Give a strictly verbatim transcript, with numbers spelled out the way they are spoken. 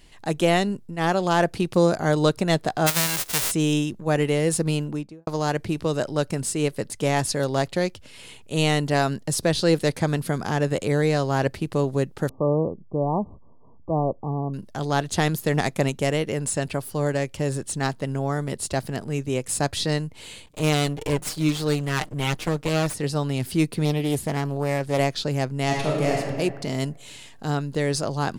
Again, not a lot of people are looking at the ovens to see what it is. I mean, we do have a lot of people that look and see if it's gas or electric. And um, especially if they're coming from out of the area, a lot of people would prefer gas. But um, a lot of times they're not going to get it in Central Florida because it's not the norm. It's definitely the exception. And it's usually not natural gas. There's only a few communities that I'm aware of that actually have natural gas piped in. Um, there's a lot